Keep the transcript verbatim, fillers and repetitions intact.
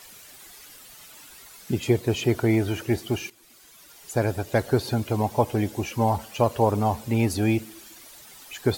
Dicsértessék a Jézus Krisztus! Szeretettel köszöntöm a Katolikus Ma csatorna nézőit, és